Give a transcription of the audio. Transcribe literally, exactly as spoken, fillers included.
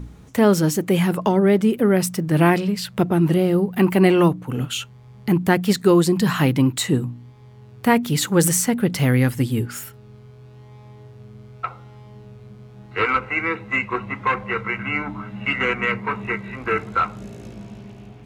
tells us that they have already arrested Rallis, Papandreou, and Kanelopoulos, and Takis goes into hiding too. Takis was the secretary of the youth.